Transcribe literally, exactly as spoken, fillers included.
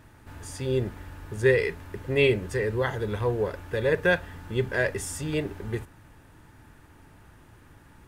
س زائد اتنين زائد واحد اللي هو تلاتة، يبقى الس بت